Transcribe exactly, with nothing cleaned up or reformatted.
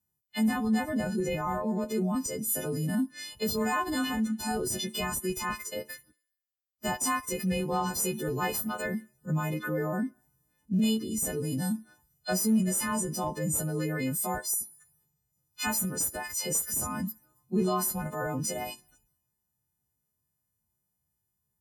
And that will never know who they are or what they wanted, said Alina, if Loravana hadn't proposed such a ghastly tactic. That tactic may well have saved your life, Mother, reminded Grior. Maybe, said Alina, assuming this hasn't all been some Illyrian farce. Have some respect, hissed Kasan. We lost one of our own today.